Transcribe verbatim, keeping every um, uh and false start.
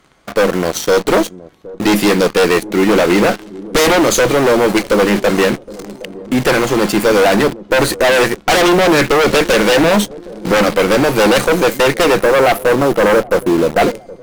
por nosotros, diciendo te destruyo la vida, pero nosotros lo hemos visto venir también y tenemos un hechizo de daño. Por si, ahora mismo en el PvP perdemos, bueno, perdemos de lejos, de cerca y de todas las formas y colores posibles, ¿vale?